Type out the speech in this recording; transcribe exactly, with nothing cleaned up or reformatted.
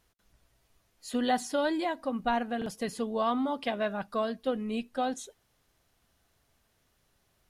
Sulla soglia comparve lo stesso uomo che aveva colto Nichols.